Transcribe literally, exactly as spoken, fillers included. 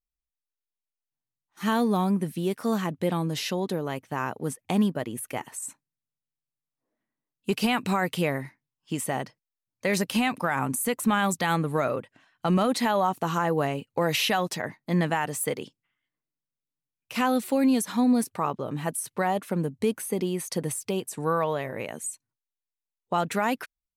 How long the vehicle had been on the shoulder like that was anybody's guess. "You can't park here," he said. "There's a campground six miles down the road, a motel off the highway, or a shelter in Nevada City." California's homeless problem had spread from the big cities to the state's rural areas. While dry